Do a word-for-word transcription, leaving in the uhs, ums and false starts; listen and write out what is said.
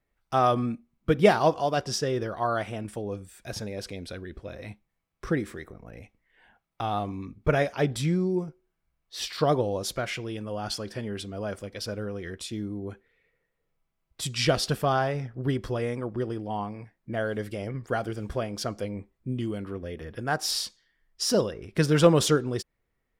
Um, but yeah, all, all that to say, there are a handful of S N E S games I replay pretty frequently. Um, but I, I do struggle, especially in the last like ten years of my life, like I said earlier, to to justify replaying a really long narrative game rather than playing something new and related. And that's silly, because there's almost certainly